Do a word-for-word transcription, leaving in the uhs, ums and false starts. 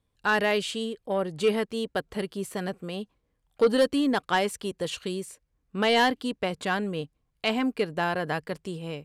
آرائشی اور جہتی پتھر کی صنعت میں قدرتی نقائص کی تشخیص معیار کی پہچان میں اہم کردار ادا کرتی ہے۔